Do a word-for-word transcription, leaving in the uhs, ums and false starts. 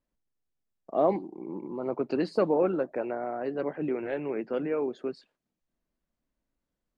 اه، ما انا كنت لسه بقول لك انا عايز اروح اليونان وايطاليا وسويسرا.